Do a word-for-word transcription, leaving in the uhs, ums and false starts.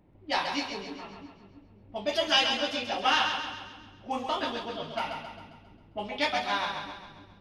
อย่างที่คุณทำผมเป็นเจ้านายคุณก็จริงแต่ว่าคุณต้องเป็นคนสมศักดิ์ผมเป็นแค่ประธาน